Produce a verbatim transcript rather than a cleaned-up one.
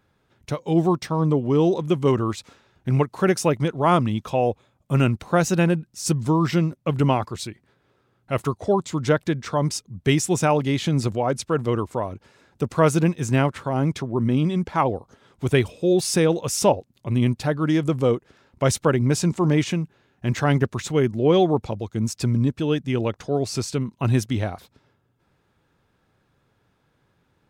to overturn the will of the voters in what critics like Mitt Romney call an unprecedented subversion of democracy. After courts rejected Trump's baseless allegations of widespread voter fraud, the president is now trying to remain in power with a wholesale assault on the integrity of the vote by spreading misinformation and trying to persuade loyal Republicans to manipulate the electoral system on his behalf.